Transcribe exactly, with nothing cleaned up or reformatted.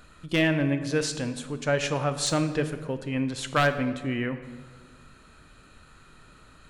began an existence which I shall have some difficulty in describing to you.